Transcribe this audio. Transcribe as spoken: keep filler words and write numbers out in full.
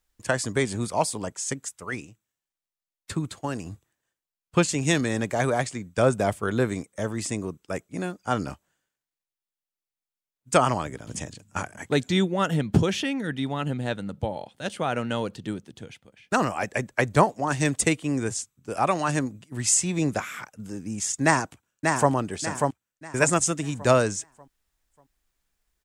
Tyson Bagent, who's also like six three, two twenty, pushing him in, a guy who actually does that for a living every single, like, you know, I don't know. I don't want to get on a tangent. I, I, like, do you want him pushing or do you want him having the ball? That's why I don't know what to do with the tush push. No, no, I, I, I don't want him taking this. The, I don't want him receiving the the, the snap, snap from under, snap, from because that's not something he does.